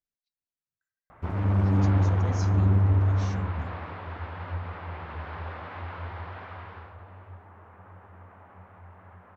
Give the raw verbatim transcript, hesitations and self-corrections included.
Смотреть фильм «Прощение».